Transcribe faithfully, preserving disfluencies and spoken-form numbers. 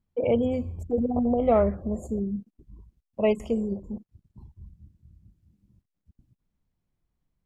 Ele seria melhor, assim, pra esse quesito.